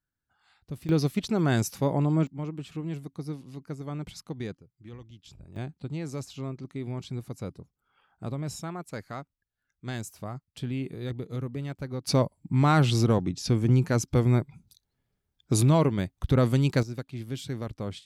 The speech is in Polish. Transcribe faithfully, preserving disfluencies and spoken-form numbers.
to filozoficzne męstwo, ono może być również wykazywane przez kobiety, biologiczne, nie? To nie jest zastrzeżone tylko i wyłącznie do facetów. Natomiast sama cecha męstwa, czyli jakby robienia tego, co masz zrobić, co wynika z pewnej, z normy, która wynika z jakiejś wyższej wartości,